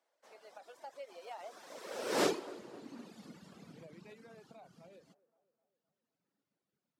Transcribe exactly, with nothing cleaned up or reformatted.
Que te pasó esta serie ya, ¿eh? Mira, viste, hay una detrás, a ver.